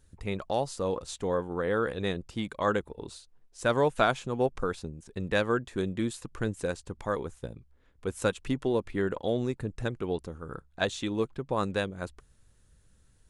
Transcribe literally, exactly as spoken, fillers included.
contained also a store of rare and antique articles. Several fashionable persons endeavored to induce the princess to part with them, but such people appeared only contemptible to her, as she looked upon them as